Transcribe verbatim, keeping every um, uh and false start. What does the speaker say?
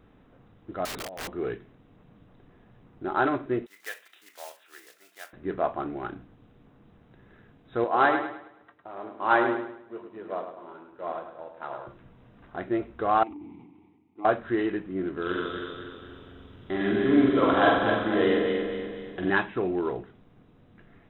God is all good. Now, I don't think you get to keep all three. I think you have to give up on one. So I, um, I will give up on God's all power. I think God, God created the universe, and in doing so has to create a natural world.